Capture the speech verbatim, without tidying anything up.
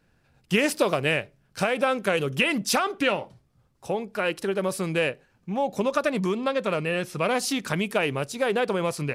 ゲストがね、怪談界の現チャンピオン、今回来てくれてますんで、もうこの方にぶん投げたらね、素晴らしい神回間違いないと思いますんで、